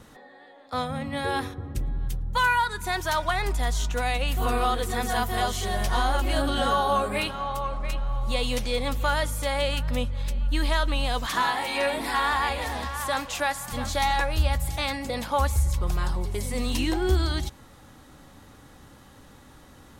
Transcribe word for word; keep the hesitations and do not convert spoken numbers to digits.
Oh no. For all the times I went astray, for all the times I fell short of your glory. Yeah, you didn't forsake me. You held me up higher and higher. Some trust in chariots and in horses, but my hope is in you.